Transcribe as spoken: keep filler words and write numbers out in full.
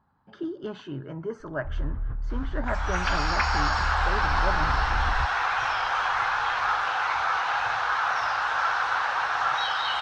The key issue in this election seems to have been electing a state of government.